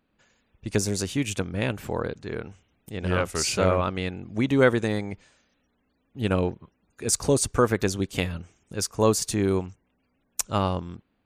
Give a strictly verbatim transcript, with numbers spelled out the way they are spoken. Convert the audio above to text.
because there's a huge demand for it, dude. You know, yeah, for so sure. I mean, we do everything, you know, as close to perfect as we can, as close to, um,